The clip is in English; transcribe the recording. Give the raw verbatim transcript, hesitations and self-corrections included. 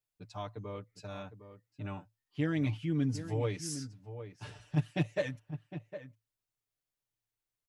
to talk about, uh, you know, hearing a human's hearing voice. A human's voice.